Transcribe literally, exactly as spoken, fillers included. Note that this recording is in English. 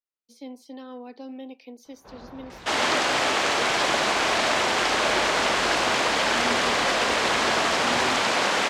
Since in our Dominican Sisters Ministry.